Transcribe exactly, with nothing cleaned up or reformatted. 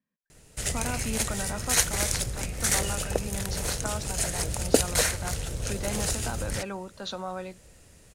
Varapiirkonna rahvas kavatseb Tartu vallaga ühinemiseks taas läbirääkimisi alustada, kuid enne seda peab elu uutes omavalitsustes